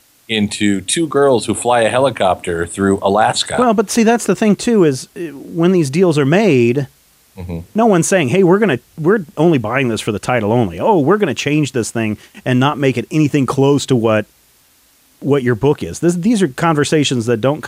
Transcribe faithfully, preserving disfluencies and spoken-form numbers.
into two girls who fly a helicopter through Alaska. Well, but see, that's the thing too, is when these deals are made, mm-hmm. no one's saying, hey, we're going to, we're only buying this for the title only. Oh, we're going to change this thing and not make it anything close to what, what your book is. This, these are conversations that don't